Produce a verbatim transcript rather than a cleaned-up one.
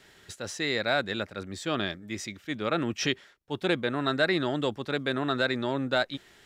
Stasera della trasmissione di Sigfrido Ranucci potrebbe non andare in onda o potrebbe non andare in onda in